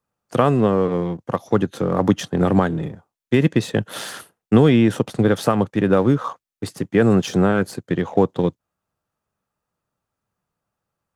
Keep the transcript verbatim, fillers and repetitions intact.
стран э, проходят обычные нормальные переписи. Ну и, собственно говоря, в самых передовых постепенно начинается переход от